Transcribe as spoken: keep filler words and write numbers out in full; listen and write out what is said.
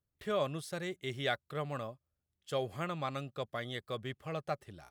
ତଥ୍ୟ ଅନୁସାରେ ଏହି ଆକ୍ରମଣ ଚୌହ୍ୱାଣମାନଙ୍କ ପାଇଁ ଏକ ବିଫଳତା ଥିଲା ।